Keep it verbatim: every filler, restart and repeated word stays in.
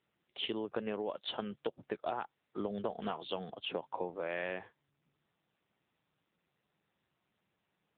thil kan i ruah chan tuk tikah lungdongnak zong a chuak kho ve.